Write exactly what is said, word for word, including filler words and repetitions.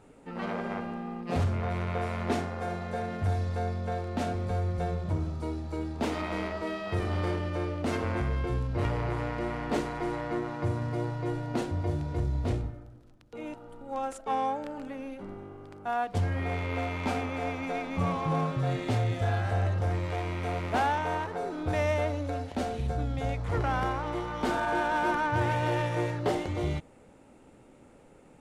Was only a dream, only a dream that made me cry.